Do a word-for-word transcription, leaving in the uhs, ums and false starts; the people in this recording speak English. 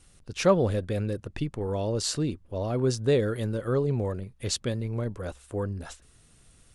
The trouble had been that the people were all asleep, while I was there in the early morning, a spending my breath for nothing.